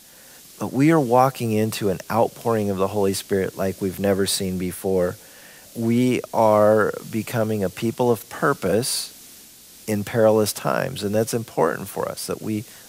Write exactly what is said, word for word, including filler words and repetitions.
But we are walking into an outpouring of the Holy Spirit like we've never seen before. We are becoming a people of purpose in perilous times, and that's important for us, that we